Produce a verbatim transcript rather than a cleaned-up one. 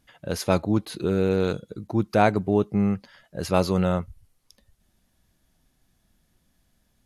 Es war gut, äh, gut dargeboten. Es war so eine